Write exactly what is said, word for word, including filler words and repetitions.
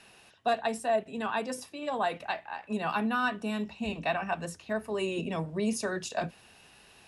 But I said, you know, I just feel like I, I you know, I'm not Dan Pink. I don't have this carefully, you know, researched